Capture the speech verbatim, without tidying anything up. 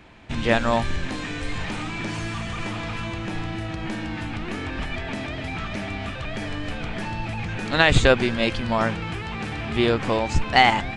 in general. And I should be making more vehicles. Ah.